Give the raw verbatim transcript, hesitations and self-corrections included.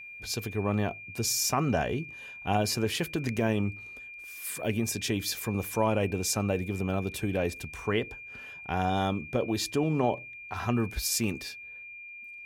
Pacifica run out this Sunday. Uh, so they've shifted the game f- against the Chiefs from the Friday to the Sunday to give them another two days to prep. Um, but we're still not one hundred percent